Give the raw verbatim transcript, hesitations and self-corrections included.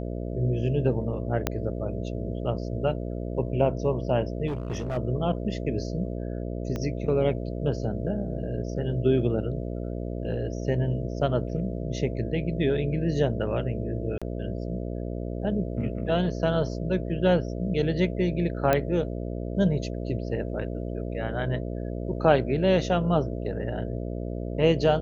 Yüzünü de bunu herkese paylaşabiliyorsun. Aslında o platform sayesinde yurt dışına adımını atmış gibisin. Fiziki olarak gitmesen de e, senin duyguların, e, senin sanatın bir şekilde gidiyor. İngilizcen de var, İngilizce öğretmenisin. Yani, yani sen aslında güzelsin. Gelecekle ilgili kaygının hiçbir kimseye faydası yok. Yani hani bu kaygıyla yaşanmaz bir kere yani. Heyecan